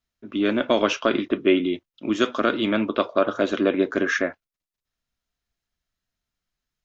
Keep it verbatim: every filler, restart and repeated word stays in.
Бияне агачка илтеп бәйли, үзе коры имән ботаклары хәзерләргә керешә.